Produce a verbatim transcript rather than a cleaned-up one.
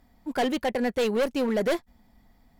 கல்வி கட்டணத்தை உயர்த்தியுள்ளது?